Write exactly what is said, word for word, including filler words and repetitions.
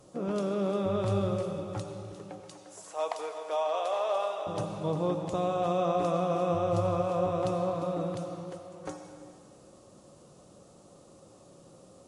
सबका मोहताज